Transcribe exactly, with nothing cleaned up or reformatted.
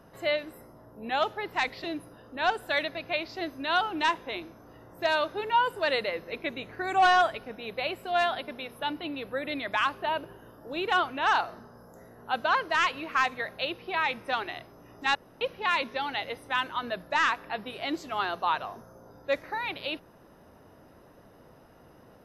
No protections, no certifications, no nothing. So who knows what it is? It could be crude oil, it could be base oil, it could be something you brewed in your bathtub. We don't know. Above that, you have your A P I donut. Now, the A P I donut is found on the back of the engine oil bottle. The current A P I